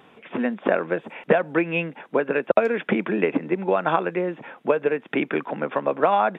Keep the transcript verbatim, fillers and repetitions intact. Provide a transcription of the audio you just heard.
excellent service. They're bringing, whether it's Irish people, letting them go on holidays, whether it's people coming from abroad,